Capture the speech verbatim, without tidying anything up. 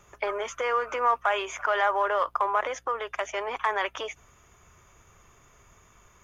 En este último país colaboró con varias publicaciones anarquistas.